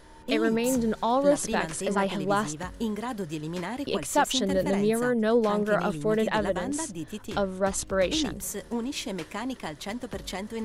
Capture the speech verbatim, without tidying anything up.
It remained in all respects as I had last, the exception that the mirror no longer afforded evidence of respiration.